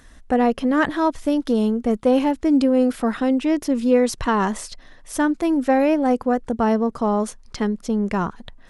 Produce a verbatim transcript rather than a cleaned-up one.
But I cannot help thinking that they have been doing for hundreds of years past something very like what the Bible calls tempting God.